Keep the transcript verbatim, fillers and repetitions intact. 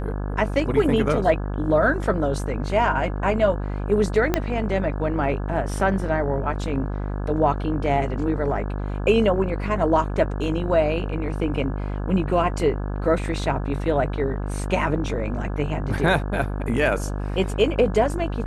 I think we think need to like learn from those things. Yeah, I, I know it was during the pandemic when my uh, sons and I were watching The Walking Dead, and we were like, and you know, when you're kind of locked up anyway, and you're thinking, when you go out to grocery shop, you feel like you're scavenging, like they had to do. Yes, it's in, it does make you